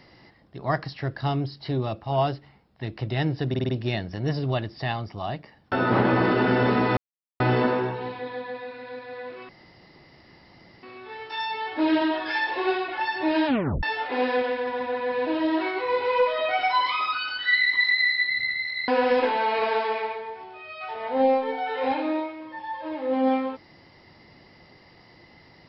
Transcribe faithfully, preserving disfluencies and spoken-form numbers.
The orchestra comes to a pause, the cadenza begins, and this is what it sounds like.